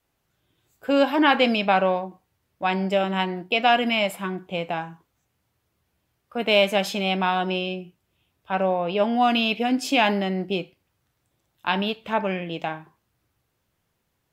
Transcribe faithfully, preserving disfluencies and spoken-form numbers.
그 하나됨이 바로 완전한 깨달음의 상태다. 그대 자신의 마음이 바로 영원히 변치 않는 빛, 아미타불이다.